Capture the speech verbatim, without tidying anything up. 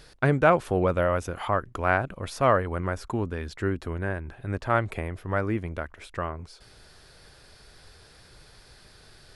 I am doubtful whether I was at heart glad or sorry when my school days drew to an end, and the time came for my leaving Doctor Strong's.